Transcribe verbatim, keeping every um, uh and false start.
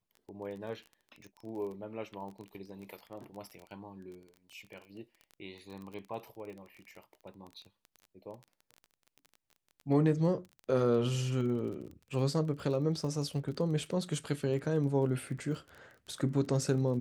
au Moyen-Âge. Du coup, euh, même là, je me rends compte que les années quatre-vingts, pour moi, c'était vraiment le, une super vie. Et j'aimerais pas trop aller dans le futur, pour pas te mentir. Et toi? Moi, honnêtement, euh, je, je ressens à peu près la même sensation que toi, mais je pense que je préférais quand même voir le futur, parce que potentiellement,